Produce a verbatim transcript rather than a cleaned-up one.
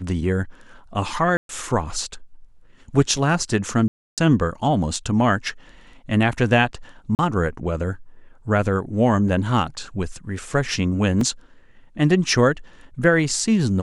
of the year, a hard frost, which lasted from December almost to March, and after that moderate weather, rather warm than hot, with refreshing winds, and in short, very seasonable